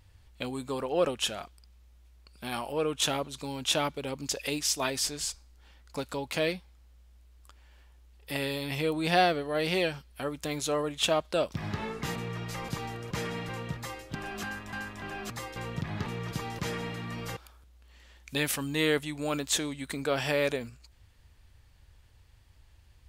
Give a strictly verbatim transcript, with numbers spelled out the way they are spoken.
and we go to auto chop. Now auto chop is going to chop it up into eight slices. Click OK, and here we have it right here. Everything's already chopped up. Then from there, if you wanted to, you can go ahead and